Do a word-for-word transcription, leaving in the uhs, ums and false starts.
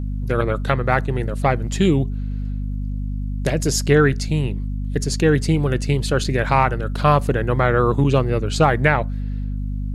they're they're coming back. I mean, they're five and two. That's a scary team. It's a scary team when a team starts to get hot and they're confident no matter who's on the other side. Now,